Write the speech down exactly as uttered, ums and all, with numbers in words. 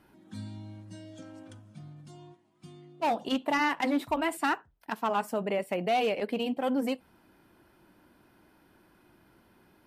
Bom, e para a gente começar a falar sobre essa ideia, eu queria introduzir